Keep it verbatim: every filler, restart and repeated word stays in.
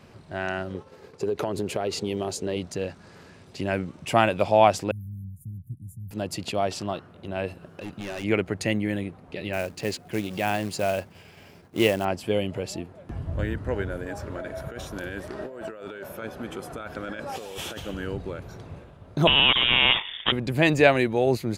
um, to the concentration you must need to, to, you know, train at the highest level. In that situation, like, you know, you know, you got to pretend you're in a, you know, a Test cricket game. So, yeah, no, it's very impressive. Well, you probably know the answer to my next question then, is what would you rather do, face Mitchell Starc in the nets or take on the All Blacks? It depends how many balls from